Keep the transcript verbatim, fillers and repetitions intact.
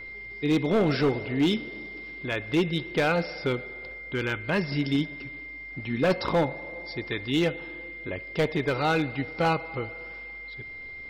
Célébrons aujourd'hui la dédicace de la basilique du Latran, c'est-à-dire la cathédrale du pape.